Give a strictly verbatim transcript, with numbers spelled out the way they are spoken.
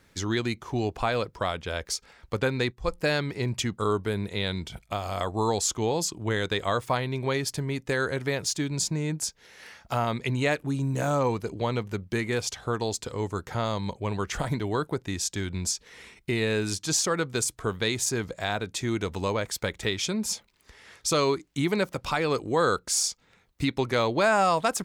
these really cool pilot projects, but then they put them into urban and uh, rural schools where they are finding ways to meet their advanced students' needs. Um, and yet we know that one of the biggest hurdles to overcome when we're trying to work with these students is just sort of this pervasive attitude of low expectations. So even if the pilot works, people go, well, that's a